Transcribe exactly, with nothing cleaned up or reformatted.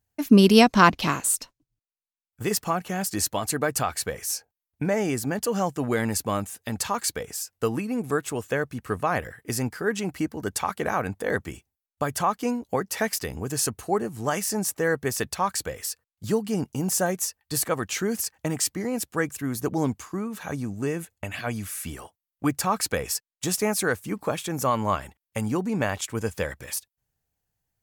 Media Podcast. This podcast is sponsored by Talkspace. May is Mental Health Awareness Month, and Talkspace, the leading virtual therapy provider, is encouraging people to talk it out in therapy. By talking or texting with a supportive, licensed therapist at Talkspace, you'll gain insights, discover truths, and experience breakthroughs that will improve how you live and how you feel. With Talkspace, just answer a few questions online, and you'll be matched with a therapist.